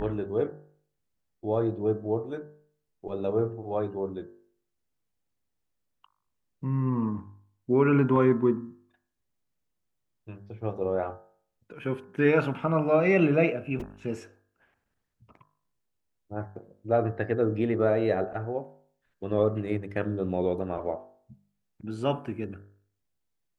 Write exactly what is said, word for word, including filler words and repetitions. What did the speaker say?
وورلد ويب، وايد ويب وورلد، ولا ويب وايد وورلد؟ امم وورلد وايد ويب. انت شاطر أهو يا عم. شفت يا سبحان الله، هي اللي لايقه فيهم اساسا. لا ده انت كده تجيلي بقى ايه على القهوة، ونقعد ايه نكمل الموضوع ده مع بعض. بالظبط كده.